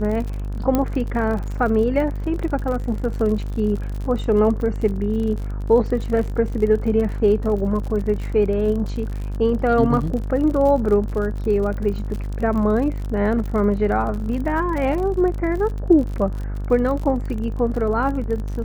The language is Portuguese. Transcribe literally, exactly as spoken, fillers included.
né? E como fica a família, sempre com aquela sensação de que, poxa, eu não percebi, ou se eu tivesse percebido eu teria feito alguma coisa diferente. Então é uma uhum. culpa em dobro, porque eu acredito que para mães, né, de forma geral, a vida é uma eterna culpa por não conseguir controlar a vida dos seus